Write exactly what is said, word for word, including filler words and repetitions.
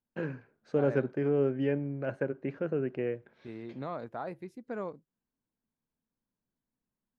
Son A ver, acertijos bien acertijos, así que sí, no, estaba difícil, pero